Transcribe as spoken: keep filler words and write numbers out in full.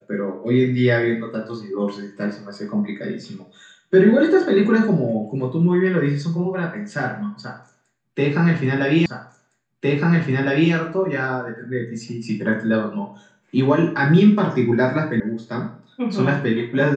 pero hoy en día viendo tantos divorcios y tal se me hace complicadísimo. Pero igual estas películas, como, como tú muy bien lo dices, son como para pensar, ¿no? O sea, te dejan el final abierto, o sea, te dejan el final abierto, ya depende de ti si, si querés o no. Igual, a mí en particular las que me gustan son las películas